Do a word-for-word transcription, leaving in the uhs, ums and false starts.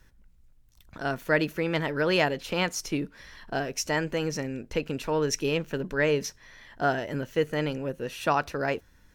Uh, Freddie Freeman had really had a chance to uh, extend things and take control of this game for the Braves uh, in the fifth inning with a shot to right